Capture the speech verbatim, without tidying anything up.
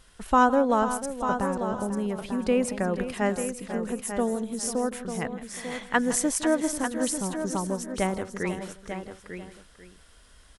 Her father lost the battle only a few days ago because you had stolen his sword from him, and the sister of the sun herself is almost dead of grief.